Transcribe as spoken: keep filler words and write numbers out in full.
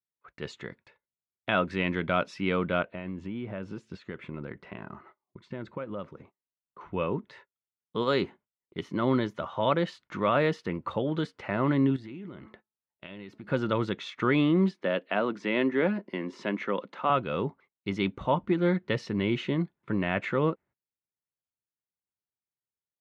district. Alexandra dot co dot n z has this description of their town, which sounds quite lovely. Quote, "Oi, it's known as the hottest, driest, and coldest town in New Zealand. And it's because of those extremes that Alexandra in central Otago is a popular destination for natural